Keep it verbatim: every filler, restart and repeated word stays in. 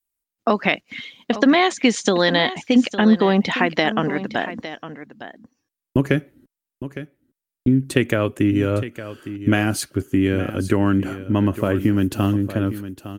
Okay. If okay. the mask is still if in it, I think I'm going, to hide that, I'm going to hide that under the bed. Okay. Okay. You take out the uh, take out the uh, mask with the uh, adorned, the, uh, mummified adorned, human tongue and kind of